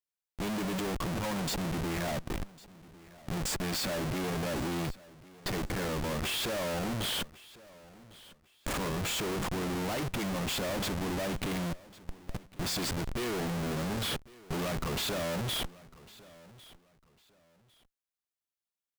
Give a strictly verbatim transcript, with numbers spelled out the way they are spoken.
individual components need to be happy. It's this idea that we take care of ourselves first. So if we're liking ourselves, if we're liking, this is the theory, we like ourselves,